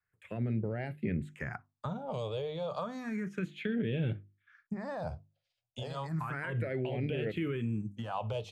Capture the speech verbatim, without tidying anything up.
Tommen Baratheon's cat. Oh, there you go. Oh, yeah, I guess that's true. Yeah. Yeah. You know, in fact, I, I wonder. I'll bet if, you in. Yeah, I'll bet